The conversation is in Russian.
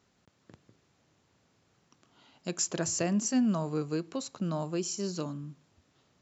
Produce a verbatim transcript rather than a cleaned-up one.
экстрасенсы новый выпуск новый сезон